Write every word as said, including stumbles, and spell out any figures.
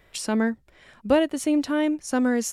summer. But at the same time, summer is